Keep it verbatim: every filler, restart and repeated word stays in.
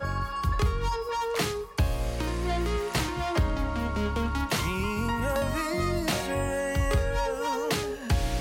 King of Israel,